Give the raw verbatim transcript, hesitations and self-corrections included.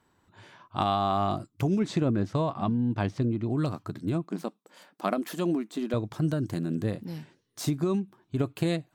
아 동물 실험에서 암 발생률이 올라갔거든요. 그래서 발암 추적 물질이라고 판단되는데 네. 지금 이렇게